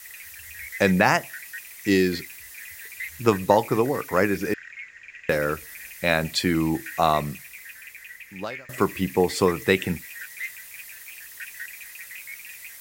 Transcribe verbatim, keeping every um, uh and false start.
And that is the bulk of the work, right? Is it there and to um, light up for people so that they can